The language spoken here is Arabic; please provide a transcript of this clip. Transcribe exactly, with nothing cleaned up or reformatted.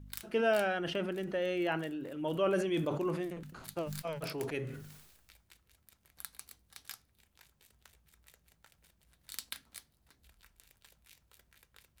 كده انا شايف ان انت ايه يعني الموضوع لازم يبقى كله فيه نقاش وكده.